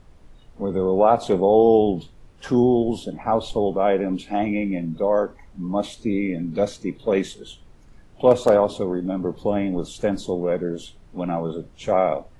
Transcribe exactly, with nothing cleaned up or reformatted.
where there were lots of old tools and household items hanging in dark, musty, and dusty places. Plus, I also remember playing with stencil letters when I was a child.